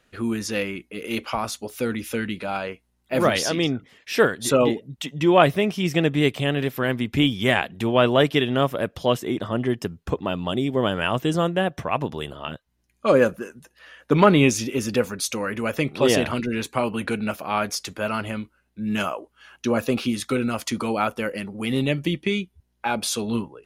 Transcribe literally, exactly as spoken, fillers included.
who is a a possible thirty thirty guy every right. season. I mean, sure. So do, do I think he's going to be a candidate for M V P? Yeah. Do I like it enough at plus eight hundred to put my money where my mouth is on that? Probably not. Oh, yeah. The, the money is is a different story. Do I think plus yeah. eight hundred is probably good enough odds to bet on him? No. Do I think he's good enough to go out there and win an M V P? Absolutely.